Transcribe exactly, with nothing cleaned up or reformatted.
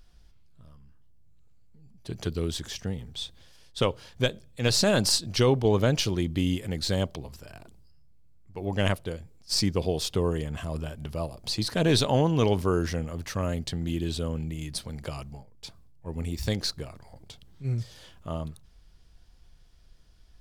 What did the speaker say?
um, to, to those extremes. So that, in a sense, Job will eventually be an example of that. But we're going to have to see the whole story and how that develops. He's got his own little version of trying to meet his own needs when God won't, or when he thinks God won't. Mm. Um,